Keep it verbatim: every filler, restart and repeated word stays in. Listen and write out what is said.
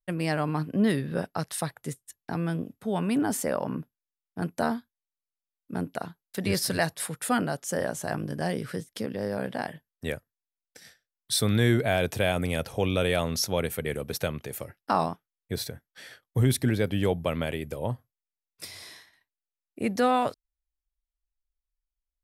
mer om att nu att faktiskt ja, men, påminna sig om vänta, vänta. För det Just är så det. lätt fortfarande att säga så här, det där är ju skitkul, jag gör det där. Ja. Så nu är träningen att hålla dig ansvarig för det du har bestämt dig för. Ja. Just det. Och hur skulle du säga att du jobbar med det idag? Idag